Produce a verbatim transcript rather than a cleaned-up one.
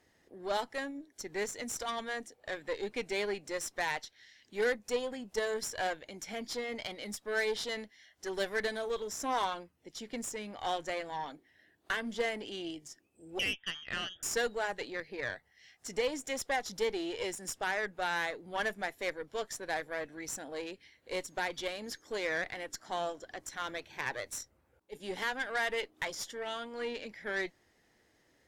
Welcome to this installment of the Uka Daily Dispatch, your daily dose of intention and inspiration delivered in a little song that you can sing all day long. I'm Jen Eads. So glad that you're here. Today's Dispatch Ditty is inspired by one of my favorite books that I've read recently. It's by James Clear, and it's called Atomic Habits. If you haven't read it, I strongly encourage